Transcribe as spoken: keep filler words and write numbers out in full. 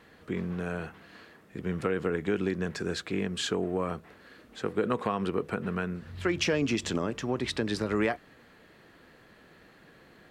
Been, uh, he's been very, very good leading into this game, so uh, so I've got no qualms about putting him in. Three changes tonight. To what extent is that a reaction?